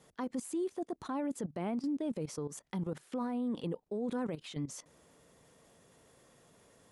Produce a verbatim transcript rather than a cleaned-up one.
I perceived that the pirates abandoned their vessels and were flying in all directions.